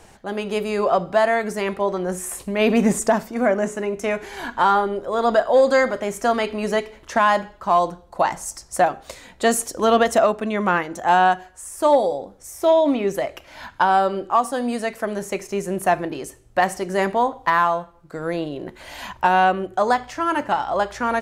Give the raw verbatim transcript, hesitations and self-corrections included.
Let me give you a better example than this, maybe the stuff you are listening to. Um, a little bit older, but they still make music. Tribe Called Quest. So just a little bit to open your mind. Uh, soul, soul music. Um, also music from the sixties and seventies. Best example, Al Green. Um, electronica, electronica.